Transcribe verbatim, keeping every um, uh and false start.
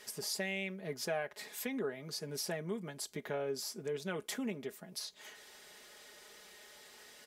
It's the same exact fingerings and the same movements because there's no tuning difference.